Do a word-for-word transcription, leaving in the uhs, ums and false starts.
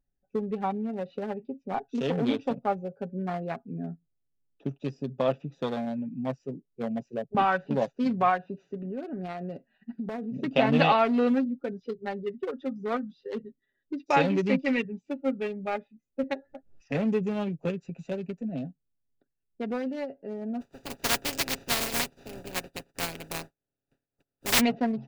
bir hamle ve şey hareket var. Şey Mesela onu diyorsun? Çok fazla kadınlar yapmıyor. Türkçesi barfix olan yani muscle ya muscle up. Barfix değil, barfix'i biliyorum yani. Barfix'i kendi Kendini... ağırlığını yukarı çekmen gerekiyor. O çok zor bir şey. Hiç barfix dediğin... çekemedim. Sıfırdayım barfix'te. Senin dediğin o yukarı çekiş hareketi ne ya? Ya böyle e, nasıl strateji güçlendirmek için bir hareket galiba. Mekanik